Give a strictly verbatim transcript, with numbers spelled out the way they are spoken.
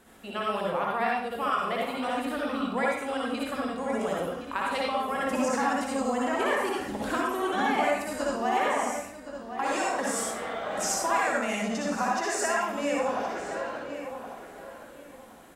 He don't know what to do. I grab the phone. Next thing you know, he's coming, he breaks the window, he's coming through the window. I take off running to his coming through the window? Yes, he comes through the glass. Through the glass? Are you a Spider-Man? Did you cut yourself?